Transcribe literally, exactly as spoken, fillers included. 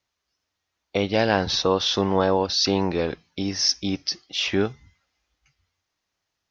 Ella lanzó su nuevo single "Is It You?